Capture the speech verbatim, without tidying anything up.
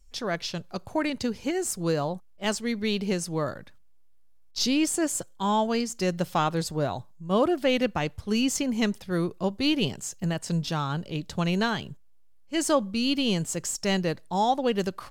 direction according to His will as we read His Word. Jesus always did the Father's will, motivated by pleasing Him through obedience, and that's in John eight twenty-nine. His obedience extended all the way to the